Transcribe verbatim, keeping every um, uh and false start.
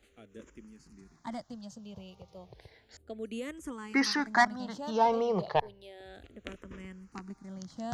ada timnya sendiri. Ada timnya sendiri gitu. Kemudian selain Indonesia juga punya departemen public relation